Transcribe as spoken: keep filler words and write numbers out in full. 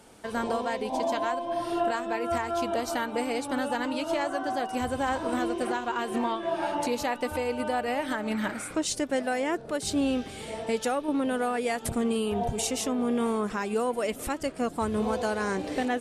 داوری که چقدر رهبری تاکید داشتن بهش، به نظرم یکی از انتظاراتی که حضرت حضرت زهرا از ما توی شرط فعلی داره همین هست. پشت ولایت باشیم، حجابمون رو رعایت کنیم، پوششمون و حیا و عفت که خانوما دارن.